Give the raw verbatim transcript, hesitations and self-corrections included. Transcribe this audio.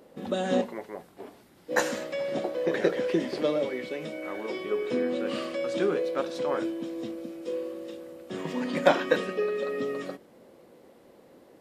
Bye. Come on, come on. Okay, okay, can you spell out what you're singing? I will be able to in a second. Let's do it. It's about to start. Oh my God.